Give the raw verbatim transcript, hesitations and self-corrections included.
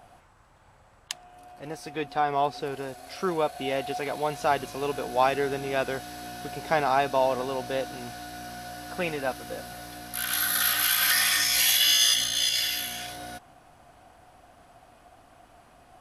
And this is a good time also to true up the edges. I got one side that's a little bit wider than the other. We can kind of eyeball it a little bit and clean it up a bit.